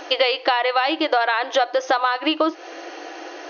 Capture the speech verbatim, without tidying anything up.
की गई कार्रवाई के दौरान जब्त सामग्री को